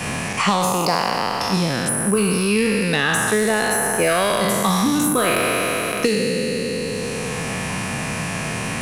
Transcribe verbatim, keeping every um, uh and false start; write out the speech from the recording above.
healthy diet. Yeah. When you master that skill, it's almost like the